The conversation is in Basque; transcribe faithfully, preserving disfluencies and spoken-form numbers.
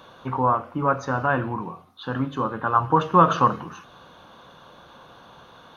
ekonomikoa aktibatzea da helburua, zerbitzuak eta lanpostuak sortuz.